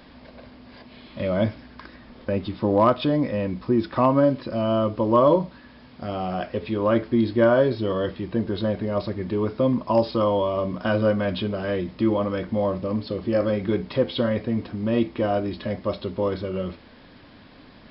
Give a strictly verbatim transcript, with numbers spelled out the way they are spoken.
Anyway, thank you for watching, and please comment uh, below uh, if you like these guys or if you think there's anything else I could do with them. Also, um, as I mentioned, I do want to make more of them, so if you have any good tips or anything to make uh, these Tank Buster boys out of